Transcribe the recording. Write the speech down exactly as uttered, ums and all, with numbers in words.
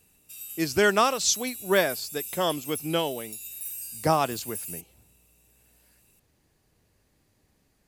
Is there not a sweet rest that comes with knowing God is with me?